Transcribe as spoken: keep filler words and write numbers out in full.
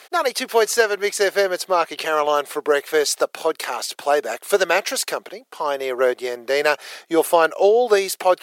ninety-two point seven Mix F M, it's Mark and Caroline for breakfast, the podcast playback for the Mattress Company, Pioneer Road, Yandina. You'll find all these podcasts